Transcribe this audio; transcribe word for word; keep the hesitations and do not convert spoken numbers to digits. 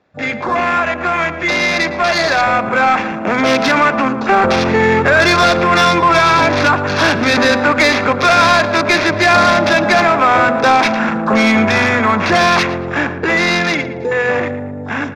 Di cuore come tiri poi le labbra e mi hai chiamato un taxi, è arrivata un'ambulanza, mi hai detto che hai scoperto che si piange anche a novanta, quindi non c'è